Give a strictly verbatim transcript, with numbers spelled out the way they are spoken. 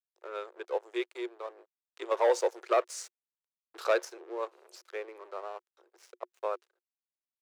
äh, mit auf den Weg geben. Dann gehen wir raus auf den Platz. Um dreizehn Uhr das Training und danach ist Abfahrt.